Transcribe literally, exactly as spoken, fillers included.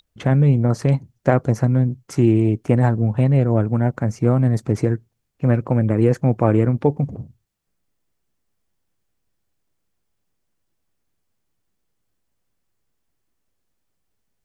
escuchando y no sé, estaba pensando en si tienes algún género o alguna canción en especial que me recomendarías como para variar un poco.